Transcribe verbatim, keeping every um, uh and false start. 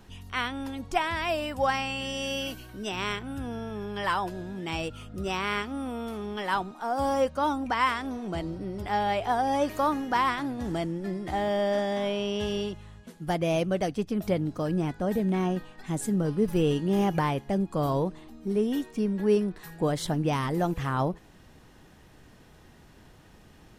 Ăn trái quay nhãn lòng này, nhãn lòng ơi con ban mình ơi, ơi con ban mình ơi. Và để mở đầu cho chương trình Cội Nhạc tối đêm nay, Hà xin mời quý vị nghe bài tân cổ Lý Chim Quyên của soạn giả Loan Thảo.